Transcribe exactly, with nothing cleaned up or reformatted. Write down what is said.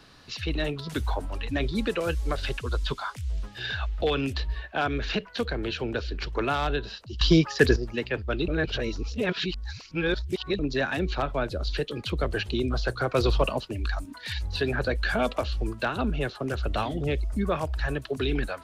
ist viel Energie bekommen. Und Energie bedeutet immer Fett oder Zucker. Und ähm, Fett-Zucker-Mischungen, das sind Schokolade, das sind die Kekse, das sind leckere Vanille. Das ist sehr wichtig und sehr einfach, weil sie aus Fett und Zucker bestehen, was der Körper sofort aufnehmen kann. Deswegen hat der Körper vom Darm her, von der Verdauung her überhaupt keine Probleme damit.